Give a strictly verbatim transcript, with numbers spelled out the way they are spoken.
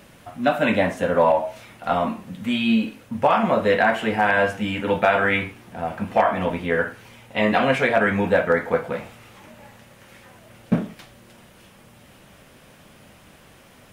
Nothing against it at all. Um, the bottom of it actually has the little battery uh, compartment over here, and I'm going to show you how to remove that very quickly.